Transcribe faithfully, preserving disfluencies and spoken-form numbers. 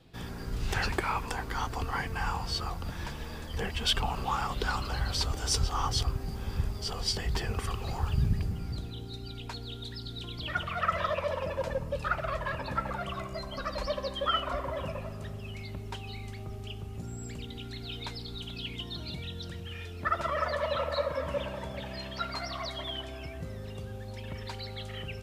They're gobbling, they're gobbling right now, so they're just going wild down there. So this is awesome. So stay tuned for more.